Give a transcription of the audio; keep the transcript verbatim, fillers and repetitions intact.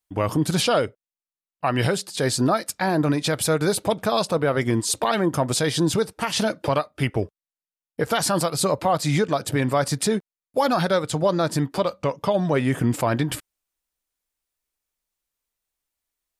Welcome to the show. I'm your host, Jason Knight, and on each episode of this podcast, I'll be having inspiring conversations with passionate product people. If that sounds like the sort of party you'd like to be invited to, why not head over to one night in product dot com where you can find interviews.